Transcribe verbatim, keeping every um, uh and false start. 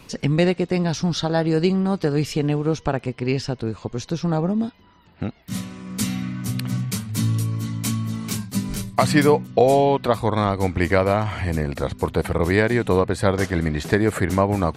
En vez de que tengas un salario digno, te doy cien euros para que críes a tu hijo. ¿Pero esto es una broma? ¿Mm? Ha sido otra jornada complicada en el transporte ferroviario, todo a pesar de que el Ministerio firmaba un acuerdo